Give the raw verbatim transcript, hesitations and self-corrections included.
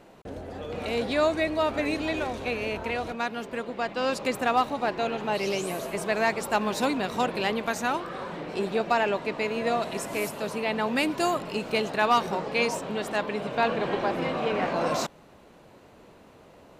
Eh, yo vengo a pedirle lo que creo que más nos preocupa a todos, que es trabajo para todos los madrileños. Es verdad que estamos hoy mejor que el año pasado y yo para lo que he pedido es que esto siga en aumento y que el trabajo, que es nuestra principal preocupación, llegue a todos.